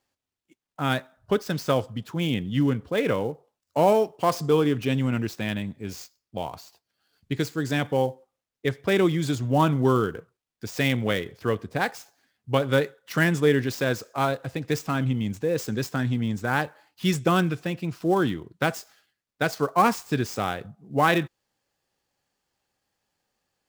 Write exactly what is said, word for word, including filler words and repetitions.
uh, puts himself between you and Plato, all possibility of genuine understanding is lost. Because, for example, if Plato uses one word the same way throughout the text, but the translator just says, uh, I think this time he means this and this time he means that, he's done the thinking for you. That's, that's for us to decide. Why did